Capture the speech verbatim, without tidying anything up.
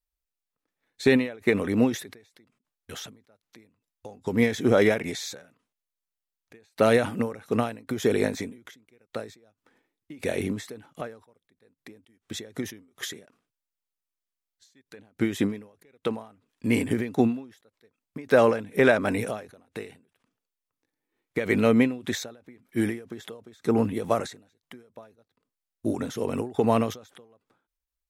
Sen jälkeen oli muistitesti, jossa mitattiin, onko mies yhä järjissään. Testaaja, nuorehko nainen, kyseli ensin yksinkertaisia ikäihmisten ajokorttitenttien tyyppisiä kysymyksiä. Sitten hän pyysi minua kertomaan, niin hyvin kuin muistatte, mitä olen elämäni aikana tehnyt. Kävin noin minuutissa läpi yliopisto-opiskelun ja varsinaiset työpaikat, Uuden Suomen ulkomaanosastolla,